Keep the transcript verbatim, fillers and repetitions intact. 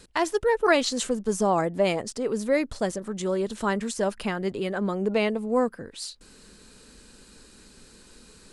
As the preparations for the bazaar advanced, it was very pleasant for Julia to find herself counted in among the band of workers.